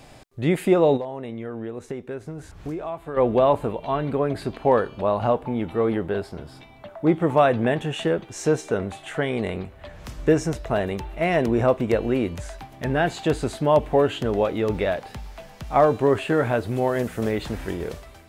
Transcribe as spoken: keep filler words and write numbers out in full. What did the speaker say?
Do you feel alone in your real estate business? We offer a wealth of ongoing support while helping you grow your business. We provide mentorship, systems, training, business planning, and we help you get leads. And that's just a small portion of what you'll get. Our brochure has more information for you.